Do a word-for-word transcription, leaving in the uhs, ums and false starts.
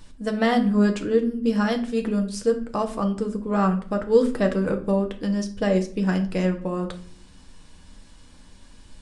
The man who had ridden behind Viglund slipped off onto the ground, but Wolfcattle abode in his place behind Galebald.